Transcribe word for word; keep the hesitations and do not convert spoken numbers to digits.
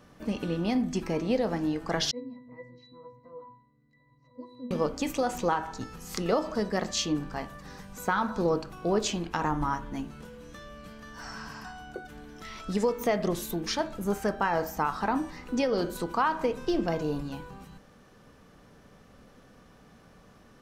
элемент декорирования и украшения праздничного стола. Вкус у него кисло-сладкий, с легкой горчинкой. Сам плод очень ароматный. Его цедру сушат, засыпают сахаром, делают цукаты и варенье.